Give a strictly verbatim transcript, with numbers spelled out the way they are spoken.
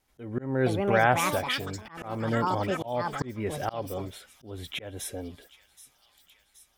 The Rumours brass section, prominent on all previous albums, was jettisoned.